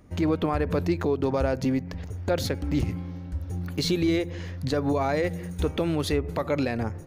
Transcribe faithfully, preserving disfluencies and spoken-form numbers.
कि वो तुम्हारे पति को दोबारा जीवित कर सकती है। इसीलिए जब वो आए तो तुम उसे पकड़ लेना।